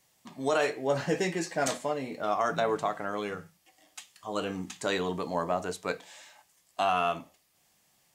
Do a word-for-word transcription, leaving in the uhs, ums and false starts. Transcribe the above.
what I what I think is kind of funny, uh, Art and I were talking earlier. I'll let him tell you a little bit more about this, but um,